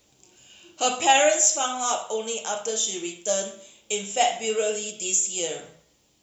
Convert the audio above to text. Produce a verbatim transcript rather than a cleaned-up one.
Her parents found out only after she returned in February this year